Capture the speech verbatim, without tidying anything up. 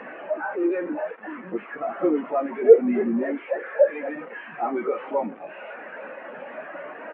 We're planning to go to the Union, and we've got swamp.